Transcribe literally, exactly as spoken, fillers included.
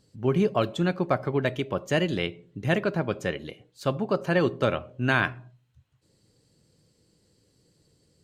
ବୁଢ଼ୀ ଅର୍ଜୁନାକୁ ପାଖକୁ ଡାକି ପଚାରିଲେ, ଢେର କଥା ପଚାରିଲେ, ସବୁ କଥାରେ ଉତ୍ତର, ନା ।